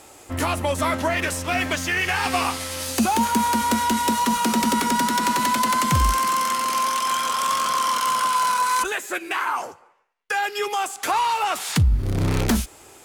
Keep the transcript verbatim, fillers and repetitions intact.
Cosmo's our greatest slave machine ever! Listen now! Then you must call us!